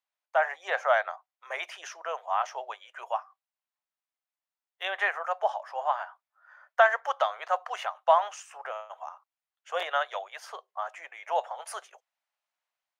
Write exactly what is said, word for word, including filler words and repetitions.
但是叶帅呢没替舒振华说过一句话，因为这时候他不好说话呀。但是不等于他不想帮苏振华，所以呢有一次啊，据李作鹏自己